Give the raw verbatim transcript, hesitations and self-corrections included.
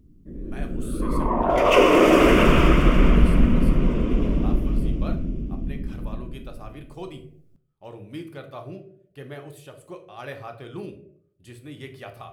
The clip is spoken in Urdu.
میں غصے سے خلاف ورزی پر اپنے گھر والوں کی تصاویر کھو دی اور امید کرتا ہوں کہ میں اس شخص کو آڑے ہاتھے لوں جس نے یہ کیا تھا۔